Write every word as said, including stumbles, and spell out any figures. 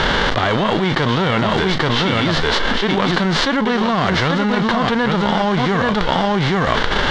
By what we can learn of this cheese, it was considerably larger than the continent of all Europe.